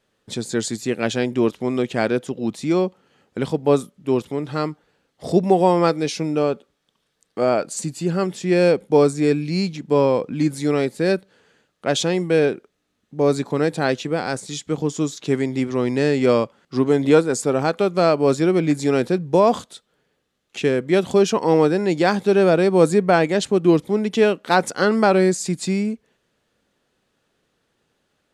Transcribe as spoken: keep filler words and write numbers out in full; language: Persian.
منچستر سیتی قشنگ دورتموند رو کرده تو قوطی، و ولی خب باز دورتموند هم خوب مقاومت نشون داد و سیتی هم توی بازی لیگ با لیدز یونایتد قشنگ به بازیکن‌های ترکیب اصلیش به خصوص کوین دی بروینه یا روبن دیاز استراحت داد و بازی رو به لیدز یونایتد باخت که بیاد خودش رو آماده نگه داره برای بازی برگشت با دورتموندی که قطعاً برای سیتی